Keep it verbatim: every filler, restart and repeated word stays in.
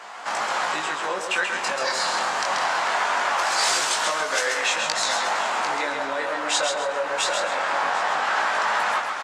These are both turkey tails. There's color variations. Again, white underside, white underside.